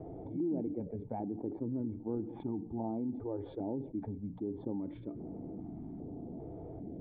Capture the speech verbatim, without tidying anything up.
you let it get this bad. It's like sometimes we're so blind to ourselves because we give so much to